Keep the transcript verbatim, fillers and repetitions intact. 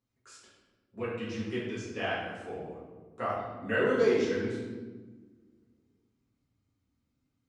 What did you get this dagger for? Got no evasions.